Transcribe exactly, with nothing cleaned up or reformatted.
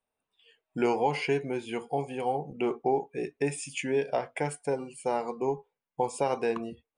Le rocher mesure environ de haut et est situé à Castelsardo en Sardaigne.